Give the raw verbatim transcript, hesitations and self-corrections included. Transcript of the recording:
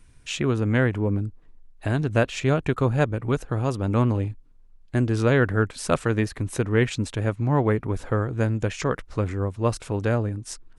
she was a married woman, and that she ought to cohabit with her husband only, and desired her to suffer these considerations to have more weight with her than the short pleasure of lustful dalliance.